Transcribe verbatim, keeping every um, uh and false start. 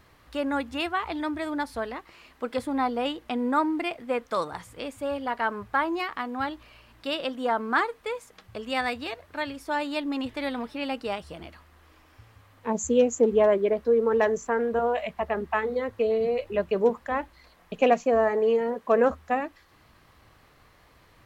que no lleva el nombre de una sola, porque es una ley en nombre de todas. Esa es la campaña anual que el día martes, el día de ayer, realizó ahí el Ministerio de la Mujer y la Equidad de Género. Así es, el día de ayer estuvimos lanzando esta campaña que lo que busca es que la ciudadanía conozca